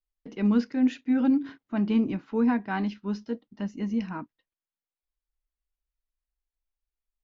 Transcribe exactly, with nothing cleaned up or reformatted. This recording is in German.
ihr Muskeln spüren, von denen ihr vorher gar nicht wusstet, dass ihr sie habt.